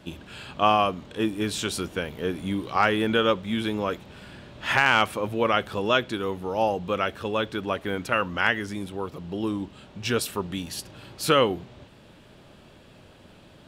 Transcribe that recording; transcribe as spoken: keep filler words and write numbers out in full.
Um, it, it's just a thing. It, you, I ended up using like half of what I collected overall, but I collected like an entire magazine's worth of blue just for Beast. So